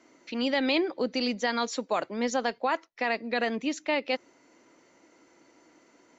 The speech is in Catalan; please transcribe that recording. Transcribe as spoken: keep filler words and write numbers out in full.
Definidament utilitzant el suport més adequat que garantisca aquest